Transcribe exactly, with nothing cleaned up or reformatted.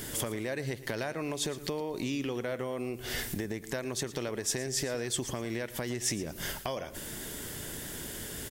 familiares escalaron, ¿no es cierto?, y lograron detectar, ¿no es cierto?, la presencia de su familiar fallecida. Ahora,